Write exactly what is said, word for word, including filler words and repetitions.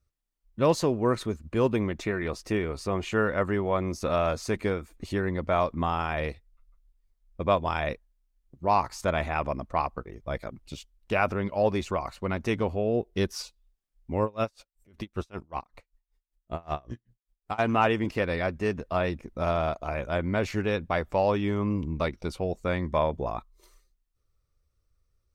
It also works with building materials too. So I'm sure everyone's uh, sick of hearing about my about my rocks that I have on the property. Like I'm just gathering all these rocks. When I dig a hole, it's more or less fifty percent rock. Um, I'm not even kidding. I did like uh, I, I measured it by volume, like this whole thing, blah blah blah.